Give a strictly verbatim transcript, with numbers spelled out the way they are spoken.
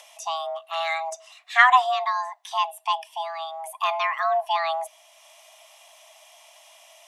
and how to handle kids' big feelings and their own feelings.